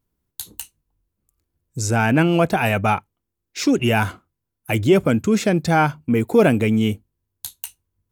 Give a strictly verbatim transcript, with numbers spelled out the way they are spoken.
Zanen wata ayaba, shuɗiya, a gefen tushenta mai koren ganye.